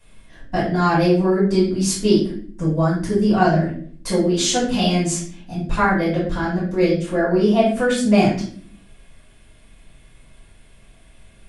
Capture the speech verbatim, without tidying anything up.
But not a word did we speak, the one to the other, till we shook hands and parted upon the bridge where we had first met.